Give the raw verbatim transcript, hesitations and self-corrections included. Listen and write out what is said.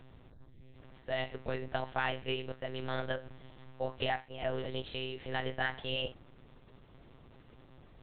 Certo, pois então faz aí, você me manda, porque assim é a gente finalizar aqui.